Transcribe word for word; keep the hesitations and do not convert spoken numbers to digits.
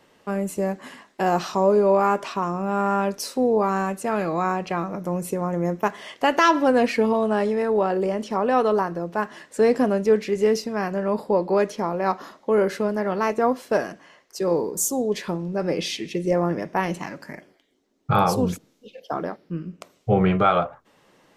放一些呃蚝油啊、糖啊、醋啊、酱油啊这样的东西往里面拌。但大部分的时候呢，因为我连调料都懒得拌，所以可能就直接去买那种火锅调料，或者说那种辣椒粉，就速成的美食，直接往里面拌一下就可以了。啊，我素食调料，嗯。我明白了。